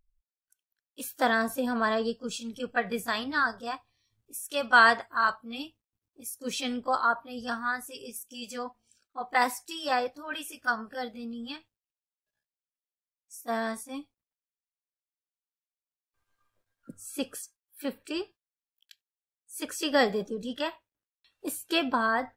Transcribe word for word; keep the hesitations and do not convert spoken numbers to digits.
इस तरह से हमारा ये कुशन के ऊपर डिज़ाइन आ गया। इसके बाद आपने इस कुशन को आपने यहाँ से इसकी जो ओपेसिटी है थोड़ी सी कम कर देनी है, इस तरह से सिक्स फिफ्टी सिक्सटी कर देती हूँ, ठीक है। इसके बाद